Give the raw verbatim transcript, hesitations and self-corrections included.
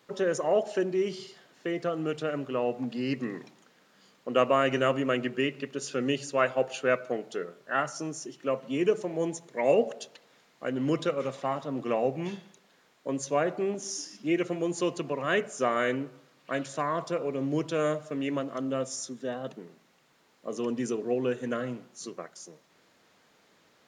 Sollte es auch, finde ich, Väter und Mütter im Glauben geben. Und dabei, genau wie mein Gebet, gibt es für mich zwei Hauptschwerpunkte. Erstens, ich glaube, jeder von uns braucht eine Mutter oder Vater im Glauben. Und zweitens, jeder von uns sollte bereit sein, ein Vater oder Mutter von jemand anders zu werden. Also in diese Rolle hineinzuwachsen.